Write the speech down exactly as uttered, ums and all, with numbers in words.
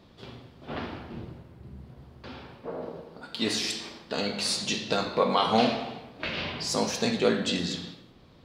Aqui esses tanques de tampa marrom são os tanques de óleo diesel.